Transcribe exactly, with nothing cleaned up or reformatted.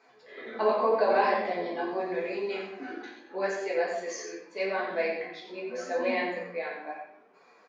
Abakobwa bahatanye na Honorine bose baserutse bambaye Bikini gusa we yanze kuyambara.